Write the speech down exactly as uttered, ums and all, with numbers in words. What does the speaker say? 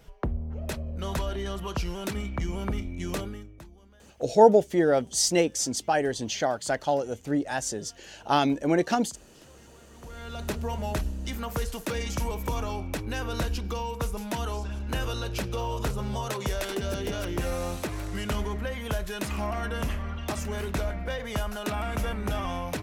Nobody else but you and me, you and me, you and me. A horrible fear of snakes and spiders and sharks. I call it the three S's. Um, and when it comes to like the promo, even face to face through a photo, never let you go, that's the motto. Never let you go, that's the motto. Yeah, yeah, yeah, yeah. Me no go play you like James Harden. I swear to God, baby, I'm not like them, no.